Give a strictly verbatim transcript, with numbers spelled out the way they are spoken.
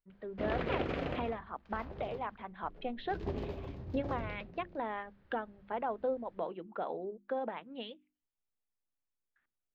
từ nến này hay là hộp bánh để làm thành hộp trang sức. Nhưng mà chắc là cần phải đầu tư một bộ dụng cụ cơ bản nhỉ?